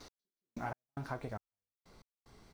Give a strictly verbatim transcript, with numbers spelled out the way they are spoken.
อะไรบ้างครับเกี่ยวกับ